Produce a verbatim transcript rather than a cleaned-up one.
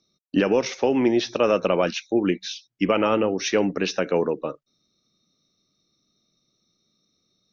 Llavors fou ministre de Treballs Públics i va anar a negociar un préstec a Europa.